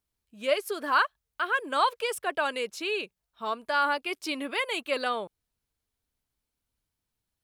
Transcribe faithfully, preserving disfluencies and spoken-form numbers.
यै सुधा, अहाँ नव केश कटौने छी! हम तऽ अहाँकेँ चिन्हबे नहि कयलहुँ!